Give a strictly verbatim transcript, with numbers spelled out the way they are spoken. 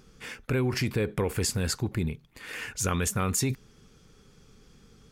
pre určité profesné skupiny. Zamestnanci,